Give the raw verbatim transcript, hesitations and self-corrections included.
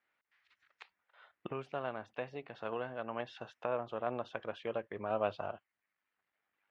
L'ús de l'anestèsic assegura que només s'està mesurant la secreció lacrimal basal.